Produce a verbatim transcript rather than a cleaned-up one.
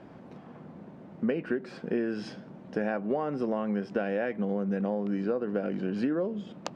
matrix is to have ones along this diagonal, and then all of these other values are zeros.